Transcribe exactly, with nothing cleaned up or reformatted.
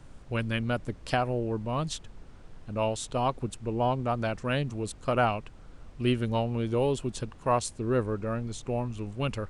When they met, the cattle were bunched, and all stock which belonged on that range was cut out, leaving only those which had crossed the river during the storms of winter.